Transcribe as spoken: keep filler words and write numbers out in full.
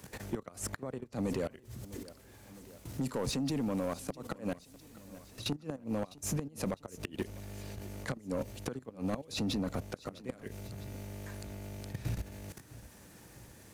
世が救われるためである。御子を信じる者は裁かれない。信じない者はすでに裁かれている。神の一人子の名を信じなかったからである。